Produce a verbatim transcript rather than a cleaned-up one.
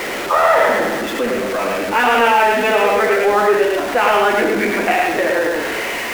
I don't know, I just met on a freaking organ that sounded like it would be back there.